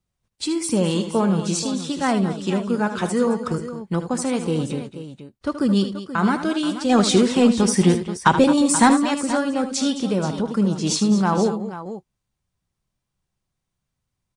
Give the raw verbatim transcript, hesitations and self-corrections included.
中世以降の地震被害の記録が数多く残されている。特にアマトリーチェを周辺とするアペニン山脈沿いの地域では特に地震が多く、